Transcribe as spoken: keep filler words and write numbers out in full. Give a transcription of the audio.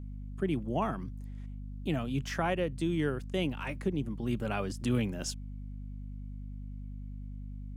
pretty warm. You know, you try to do your thing. I couldn't even believe that I was doing this.